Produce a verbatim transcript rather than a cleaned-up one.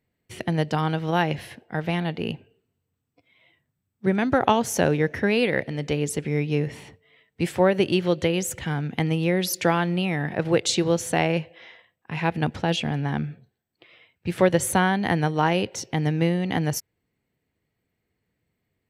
and the dawn of life are vanity. Remember also your Creator in the days of your youth, before the evil days come and the years draw near, of which you will say, I have no pleasure in them. Before the sun and the light and the moon and the